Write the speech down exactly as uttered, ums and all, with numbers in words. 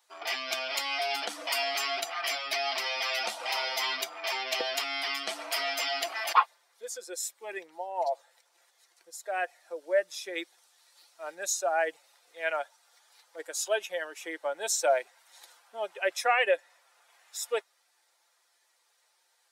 This is a splitting maul. It's got a wedge shape on this side and a like a sledgehammer shape on this side. Well, I try to split